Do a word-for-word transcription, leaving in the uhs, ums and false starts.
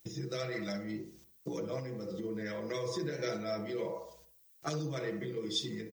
စစ်သားတွေလာပြီးဟိုအနောက်နေမှာကြိုနေအောင်တော့စစ်တပ်ကလာပြီးတော့အသုဘတွေပြလို့ရှိရင်